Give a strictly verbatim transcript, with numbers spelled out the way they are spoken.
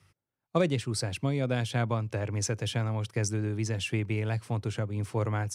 A Vegyes úszás mai adásában természetesen a most kezdődő vizes vé bé legfontosabb információ